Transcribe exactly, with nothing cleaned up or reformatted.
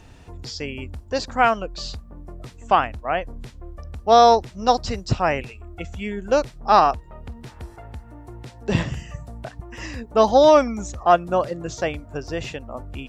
See, this crown looks fine, right? Well, not entirely. If you look up, the horns are not in the same position on each